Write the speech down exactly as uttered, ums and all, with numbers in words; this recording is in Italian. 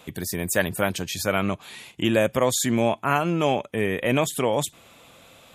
I presidenziali in Francia ci saranno il prossimo anno. Eh, è nostro ospite